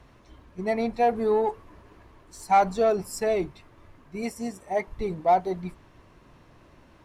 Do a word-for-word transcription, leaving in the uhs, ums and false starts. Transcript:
In an interview, Sahgal said, "This is acting, but a different kind."